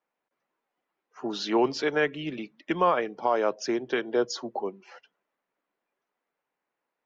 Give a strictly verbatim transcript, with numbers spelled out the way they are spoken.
Fusionsenergie liegt immer ein paar Jahrzehnte in der Zukunft.